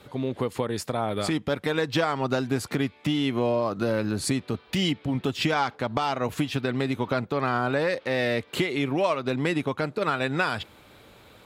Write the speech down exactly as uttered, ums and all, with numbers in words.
comunque fuori strada. Sì, perché leggiamo dal descrittivo del sito t punto c h barra ufficio del medico cantonale eh, che il ruolo del medico cantonale nasce